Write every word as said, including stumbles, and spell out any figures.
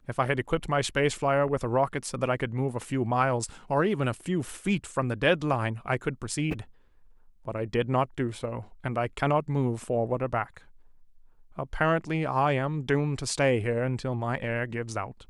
If I had equipped my space flyer with a rocket so that I could move a few miles, or even a few feet from the deadline, I could proceed. But I did not do so, and I cannot move forward or back. Apparently I am doomed to stay here until my air gives out.